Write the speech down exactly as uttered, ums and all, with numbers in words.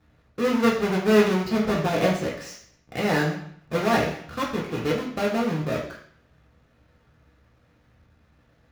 Elizabeth was a virgin tempered by Essex, Anne, a wife complicated by Bolingbroke.